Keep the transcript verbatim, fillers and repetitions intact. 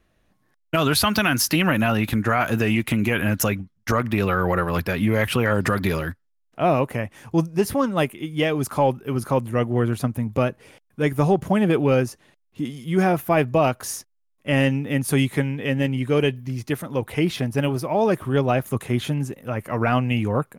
No, there's something on Steam right now that you can draw that you can get, and it's like drug dealer or whatever like that. You actually are a drug dealer. Oh, okay. Well, this one, like, yeah, it was called it was called Drug Wars or something, but like the whole point of it was you have five bucks, and and so you can, and then you go to these different locations, and it was all like real life locations, like around New York.